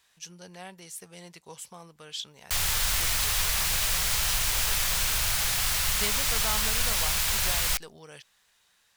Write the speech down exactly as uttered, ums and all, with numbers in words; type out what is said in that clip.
ucunda neredeyse Venedik-Osmanlı barışını yani devlet adamları da var, ticaretle uğraş.